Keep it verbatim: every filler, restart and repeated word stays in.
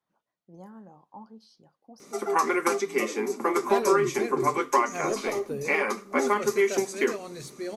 vient alors enrichir considérablement Department of Education from the Corporation for Public Broadcasting and by contributions to